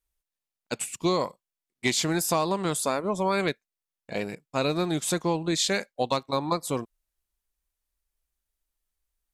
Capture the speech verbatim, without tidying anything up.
E, tutku geçimini sağlamıyorsa abi o zaman evet. Yani paranın yüksek olduğu işe odaklanmak zorunda.